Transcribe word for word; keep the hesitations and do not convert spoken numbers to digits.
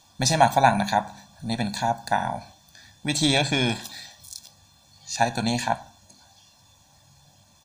ไม่ใช่หมากฝรั่งนะครับอันนี้เป็นคราบกาววิธีก็คือใช้ตัวนี้ครับ